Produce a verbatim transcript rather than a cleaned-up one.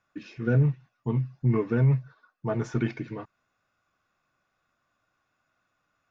wenn und nur wenn man es richtig macht.